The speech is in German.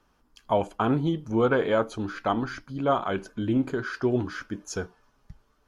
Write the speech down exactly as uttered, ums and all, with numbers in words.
Auf Anhieb wurde er zum Stammspieler als linke Sturmspitze.